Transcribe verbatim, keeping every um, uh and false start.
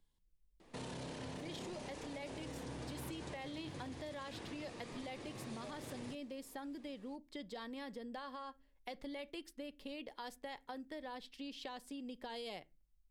विश्व एथलैटिक्स, जिस्सी पैह्‌लें अंतर्राश्ट्रीय एथलैटिक्स महासंघें दे संघ दे रूप च जानेआ जंदा हा, एथलैटिक्स दे खेढ आस्तै अंतर्राश्ट्री शासी निकाय ऐ।